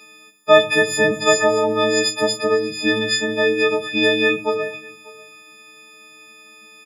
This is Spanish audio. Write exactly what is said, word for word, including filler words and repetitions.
Presenta cada una de estas tradiciones en la ideología y el poder.